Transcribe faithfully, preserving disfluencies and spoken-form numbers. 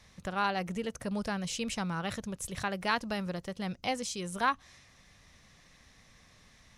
מטרה להגדיל את כמות האנשים שהמערכת מצליחה לגעת בהם ולתת להם איזושהי עזרה.